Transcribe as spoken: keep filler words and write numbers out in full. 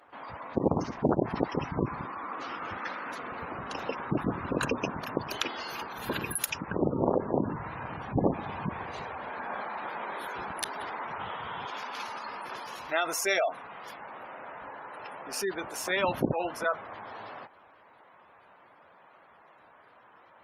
Now the sail. You see that the sail folds up